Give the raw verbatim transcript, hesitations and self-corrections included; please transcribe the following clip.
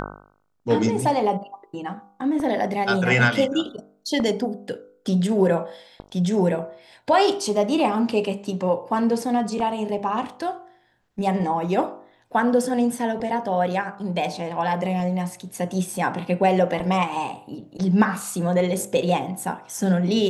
Boh, A mi- me mi- sale l'adrenalina, a me sale l'adrenalina perché Adrenalina. lì succede tutto, ti giuro, ti giuro. Poi c'è da dire anche che tipo quando sono a girare in reparto mi annoio, quando sono in sala operatoria invece ho l'adrenalina schizzatissima perché quello per me è il il massimo dell'esperienza. Sono lì